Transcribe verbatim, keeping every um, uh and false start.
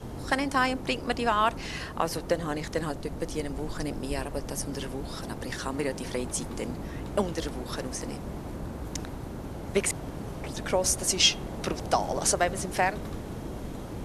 Wochenende heim und bringt mir die Ware. Also dann habe ich dann halt etwa die eine Woche nicht mehr Arbeit als unter der Woche. Aber ich kann mir ja die Freizeit dann unter der Woche rausnehmen. Wie gesagt, der Cross, das ist brutal. Also wenn man es im Fernsehen